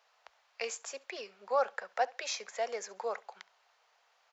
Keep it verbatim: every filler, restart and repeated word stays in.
эс ти пи горка подписчик залез в горку